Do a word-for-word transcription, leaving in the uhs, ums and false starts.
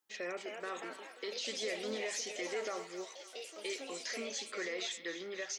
Barby étudie à l'université d'Édimbourg et au Trinity College de l'université